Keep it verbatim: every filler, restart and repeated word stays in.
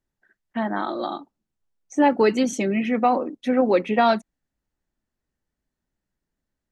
太难了。现在国际形势包，就是我知道